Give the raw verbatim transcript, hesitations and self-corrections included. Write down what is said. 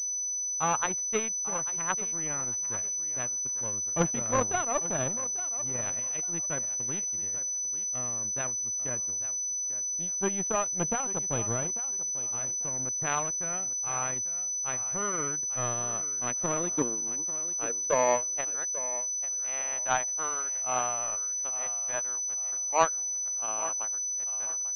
Uh, I stayed for uh, half of Rihanna's set. That's the closer. Oh, she so, closed out? Okay. Yeah, at least I believe she did. Um, that was the schedule. So you saw Metallica played, right? I saw Metallica. I, I heard, uh, I saw Ellie Goulding. I saw Hendrix. And I heard uh, some Eddie Vedder with Chris Martin. Um, I heard some Eddie Vedder with